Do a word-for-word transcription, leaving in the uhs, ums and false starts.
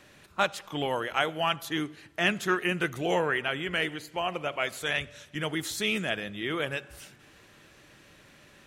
touch glory. I want to enter into glory. Now, you may respond to that by saying, you know, we've seen that in you, and it